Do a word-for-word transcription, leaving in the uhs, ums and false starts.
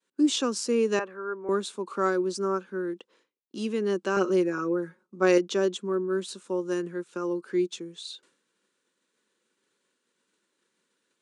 Who shall say that her remorseful cry was not heard, even at that late hour, by a judge more merciful than her fellow creatures?